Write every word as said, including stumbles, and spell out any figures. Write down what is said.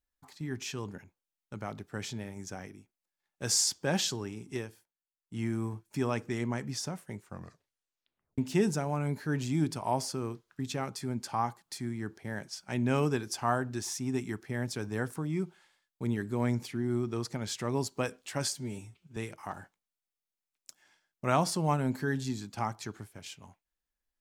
talk to your children about depression and anxiety, especially if you feel like they might be suffering from it. And kids, I want to encourage you to also reach out to and talk to your parents. I know that it's hard to see that your parents are there for you when you're going through those kind of struggles, but trust me, they are. But I also want to encourage you to talk to your professional.